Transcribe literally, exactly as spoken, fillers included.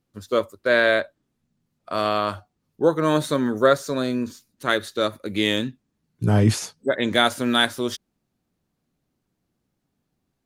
some stuff with that. Uh, working on some wrestling type stuff again. Nice. And got some nice little